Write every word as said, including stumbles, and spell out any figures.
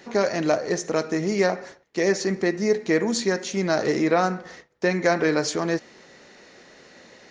en la estrategia que es impedir que Rusia, China e Irán tengan relaciones